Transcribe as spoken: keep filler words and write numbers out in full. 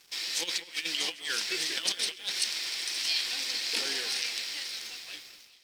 Focus in your, your